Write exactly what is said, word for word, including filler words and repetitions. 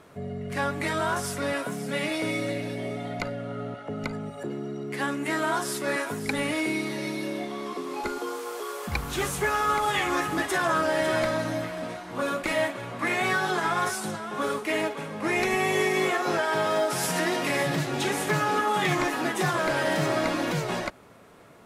Come get lost with me. Come get lost with me. Just run away with me, darling. We'll get real lost. We'll get real lost again. Just run away with me, darling.